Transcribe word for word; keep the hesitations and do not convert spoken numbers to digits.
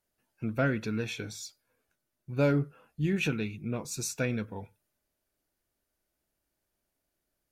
and very delicious, though usually not sustainable.